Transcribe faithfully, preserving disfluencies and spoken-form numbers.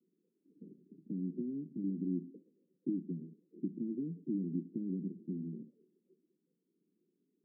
Santiago a Madrid, Suiza, Chicago y el Liceo de Barcelona.